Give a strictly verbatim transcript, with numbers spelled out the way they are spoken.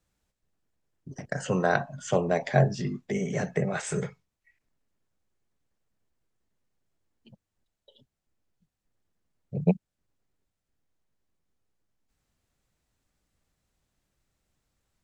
なんかそんな、そんな感じでやってます。